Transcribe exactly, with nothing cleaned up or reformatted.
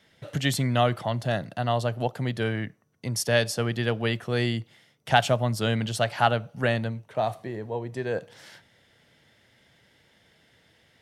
producing no content. And I was like, what can we do instead? So we did a weekly catch up on Zoom and just like had a random craft beer while we did it.